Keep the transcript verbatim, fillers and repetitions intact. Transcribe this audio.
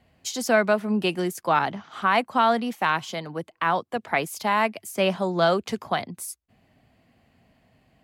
DeSorbo from Giggly Squad. High quality fashion without the price tag. Say hello to Quince.